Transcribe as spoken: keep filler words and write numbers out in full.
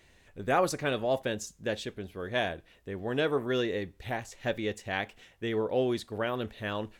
That was the kind of offense that Shippensburg had. They were never really a pass-heavy attack. They were always ground and pound,